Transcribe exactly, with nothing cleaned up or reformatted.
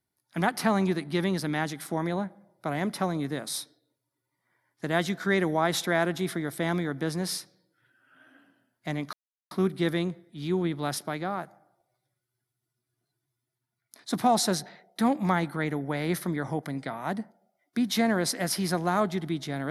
I'm not telling you that giving is a magic formula, but I am telling you this, that as you create a wise strategy for your family or business and include giving, you will be blessed by God. So Paul says, don't migrate away from your hope in God. Be generous as he's allowed you to be generous.